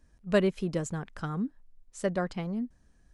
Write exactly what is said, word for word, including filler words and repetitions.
"But if he does not come?" said D'Artagnan.